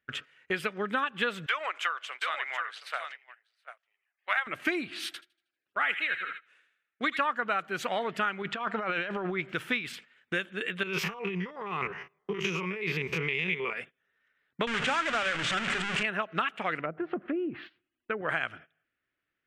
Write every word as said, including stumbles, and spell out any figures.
is that we're not just doing church on Sunday mornings in South Union. We're having a feast right here. We talk about this all the time. We talk about it every week, the feast that, that is held in your honor, which is amazing to me anyway. But we talk about it every Sunday because we can't help not talking about it. This is a feast that we're having.